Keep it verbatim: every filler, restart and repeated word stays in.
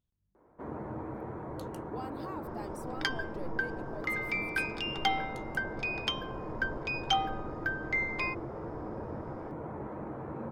One half times one hundred dey equal to fifty.